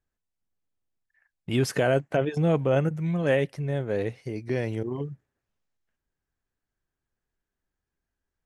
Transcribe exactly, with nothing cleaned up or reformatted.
E os caras estavam esnobando do moleque, né, velho? Ele ganhou.